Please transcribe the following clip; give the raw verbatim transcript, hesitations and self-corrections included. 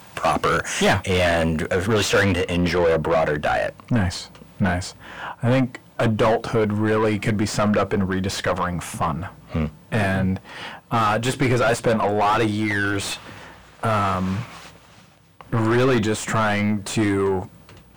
proper. Yeah. And I was really starting to enjoy a broader diet. Nice, nice. I think adulthood really could be summed up in rediscovering fun. Hmm. And uh, just because I spent a lot of years um, really just trying to